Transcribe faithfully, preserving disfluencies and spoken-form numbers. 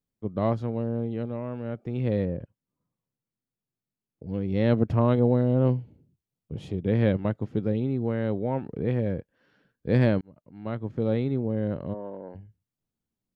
Dawson wearing Under Armour. I think he had one of Jan Vertonghen wearing them. But shit, they had Michael Fellaini wearing warm. They had they had Michael Fellaini wearing um